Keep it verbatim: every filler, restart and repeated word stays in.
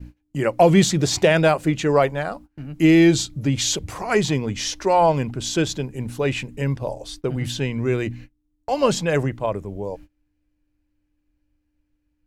You know, obviously the standout feature right now mm-hmm. is the surprisingly strong and persistent inflation impulse that mm-hmm. we've seen really almost in every part of the world.